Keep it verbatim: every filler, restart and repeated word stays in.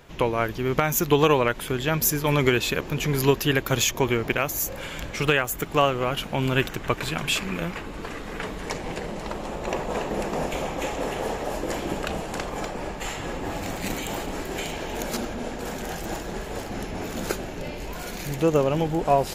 dolar gibi. Ben size dolar olarak söyleyeceğim. Siz ona göre şey yapın. Çünkü zloty ile karışık oluyor biraz. Şurada yastıklar var. Onlara gidip bakacağım şimdi. Burada da var ama bu